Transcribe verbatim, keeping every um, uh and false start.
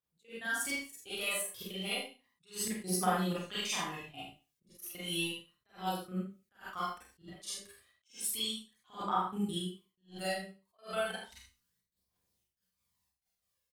gymnastics ایک ایسا کھیل ہے جس میں جسمانی ورزش شامل ہیں، جس کے لیے توازن، طاقت، لچک، چستی، ہم آہنگی، لگن اور برداشت